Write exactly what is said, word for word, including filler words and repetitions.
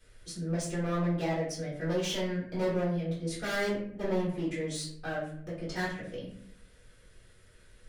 Mister Norman gathered some information, enabling him to describe the main features of the catastrophe.